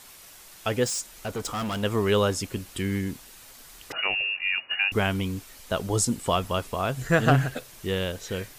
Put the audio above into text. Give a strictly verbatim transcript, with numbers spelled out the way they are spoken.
I guess at the time I never realized you could do programming that wasn't five by five. You know? Yeah, so